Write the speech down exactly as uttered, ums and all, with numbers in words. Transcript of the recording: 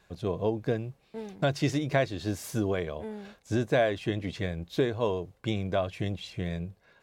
做欧根。嗯，那其实一开始是四位哦，嗯，只是在选举前最后并到选举前